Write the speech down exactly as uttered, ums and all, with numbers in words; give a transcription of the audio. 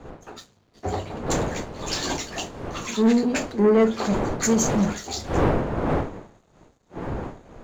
Лето, песня.